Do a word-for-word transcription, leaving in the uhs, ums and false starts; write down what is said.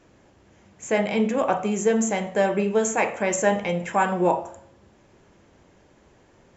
Saint Andrew Autism Centre Riverside Crescent and Chuan Walk